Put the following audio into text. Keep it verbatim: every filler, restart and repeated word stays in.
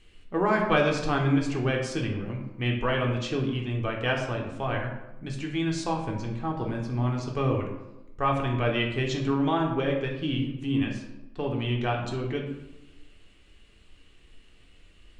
Arrived by this time in Mister Wegg's sitting room, made bright on the chilly evening by gaslight and fire, Mister Venus softens and compliments him on his abode, profiting by the occasion to remind Wegg that he, Venus, told him he had gotten to a good